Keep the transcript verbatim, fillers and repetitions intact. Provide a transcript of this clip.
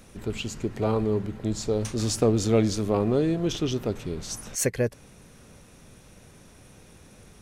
Te wszystkie plany, obietnice zostały zrealizowane i myślę, że tak jest. Sekret